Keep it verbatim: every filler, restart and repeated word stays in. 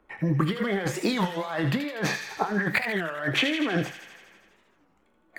giving us evil ideas, undercutting our achievements,